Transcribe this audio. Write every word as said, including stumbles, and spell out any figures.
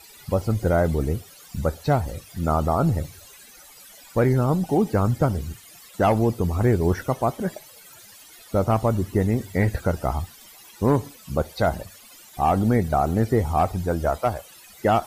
बसंत राय बोले, बच्चा है, नादान है, परिणाम को जानता नहीं, क्या वो तुम्हारे रोष का पात्र है? प्रतापादित्य ने ऐंठ कर कहा, हूँ, बच्चा है, आग में डालने से हाथ जल जाता है, क्या